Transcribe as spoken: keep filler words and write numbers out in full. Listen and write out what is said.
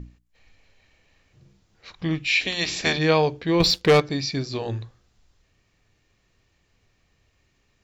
включи сериал пес пятый сезон